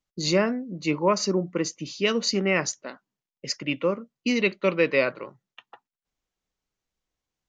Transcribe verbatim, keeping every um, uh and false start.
Jean llegó a ser un prestigiado cineasta, escritor y director de teatro.